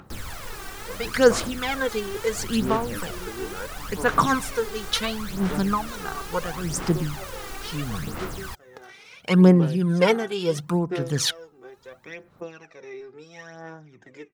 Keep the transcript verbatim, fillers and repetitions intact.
Because humanity is evolving. It's a constantly changing phenomena, what it is to be human. And when humanity is brought to this